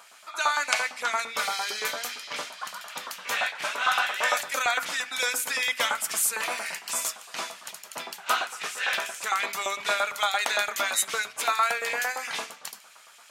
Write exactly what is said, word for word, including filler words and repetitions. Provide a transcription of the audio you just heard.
Deine Kanaille, und greift die Blüstig ans Gesäß. Kein Wunder bei der Wespentaille.